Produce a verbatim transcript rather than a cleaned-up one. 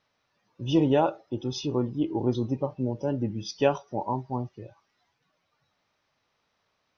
Viriat est aussi reliée au réseau départemental des bus car point un point fr.